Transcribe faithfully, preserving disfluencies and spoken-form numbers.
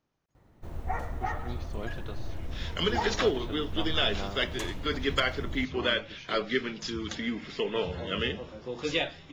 I mean, it's cool. It was really nice. It's like good to get back to the people that I've given to to you for so long. You know what I mean? Okay, cool. Because yeah.